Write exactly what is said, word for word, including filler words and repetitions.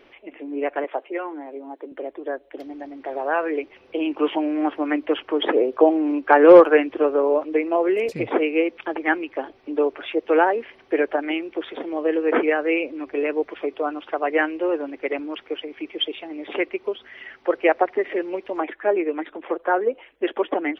encendida a calefacción, había unha temperatura tremendamente agradable e incluso en uns momentos pois, eh, con calor dentro do, do inmoble, sí. Que segue a dinámica do proxecto Life, pero tamén pois, ese modelo de cidade no que levo pois, oito anos traballando e onde queremos que os edificios sexan enerxéticos, porque aparte de ser moito máis cálido e máis confortable, despois tamén